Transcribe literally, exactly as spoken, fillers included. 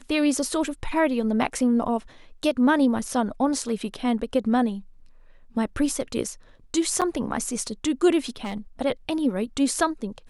there is a sort of parody on the maxim of, get money, my son, honestly if you can, but get money. My precept is, do something, my sister, do good if you can, but at any rate, do something.